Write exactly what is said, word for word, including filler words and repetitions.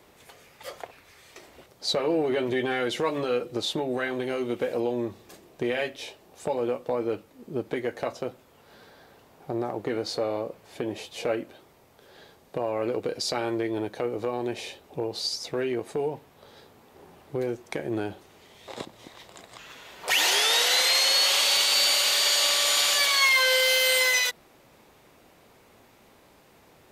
So all we're going to do now is run the, the small rounding over bit along the edge, followed up by the, the bigger cutter, and that will give us our finished shape, bar a little bit of sanding and a coat of varnish, or three or four. We're getting there.